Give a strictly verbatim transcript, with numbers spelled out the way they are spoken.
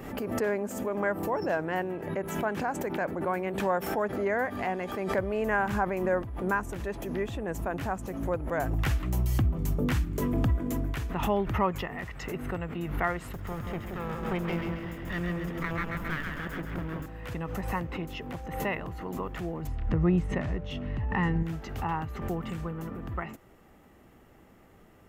keep doing swimwear for them, and it's fantastic that we're going into our fourth year, and I think Amina having their massive distribution is fantastic for the brand. The whole project is going to be very supportive for women, and you know, percentage of the sales will go towards the research and uh, supporting women with breast